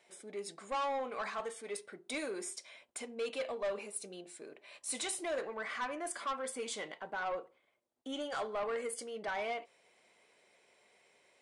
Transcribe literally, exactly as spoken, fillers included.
food is grown or how the food is produced to make it a low histamine food. So just know that when we're having this conversation about eating a lower histamine diet,